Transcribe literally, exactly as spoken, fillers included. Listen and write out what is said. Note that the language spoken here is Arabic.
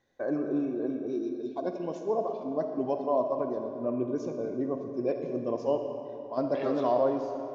ال- ال- ال- ال- الحاجات المشهوره بقى حمامات كليوباترا، اعتقد يعني كنا بندرسها تقريبا في ابتدائي في الدراسات. وعندك ايوه عين صح. العرايس،